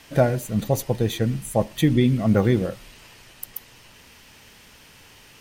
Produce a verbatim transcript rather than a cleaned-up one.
Deltas and transportation for tubing on the river.